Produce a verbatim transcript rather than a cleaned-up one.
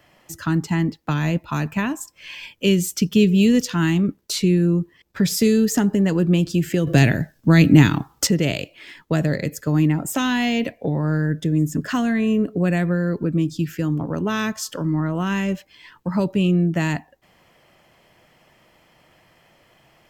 content by podcast is to give you the time to pursue something that would make you feel better right now, today, whether it's going outside or doing some coloring, whatever would make you feel more relaxed or more alive. We're hoping that